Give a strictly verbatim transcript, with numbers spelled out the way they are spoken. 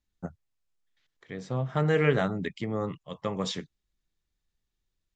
그래서 하늘을 나는 느낌은 어떤 것일까?